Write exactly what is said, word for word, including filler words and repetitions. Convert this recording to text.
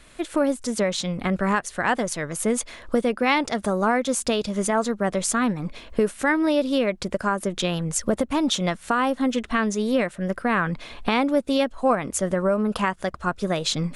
for his desertion and perhaps for other services, with a grant of the large estate of his elder brother Simon, who firmly adhered to the cause of James, with a pension of five hundred pounds a year from the crown, and with the abhorrence of the Roman Catholic population.